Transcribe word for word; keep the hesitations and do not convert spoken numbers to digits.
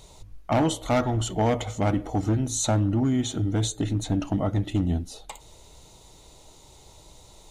Austragungsort war die Provinz San Luis im westlichen Zentrum Argentiniens.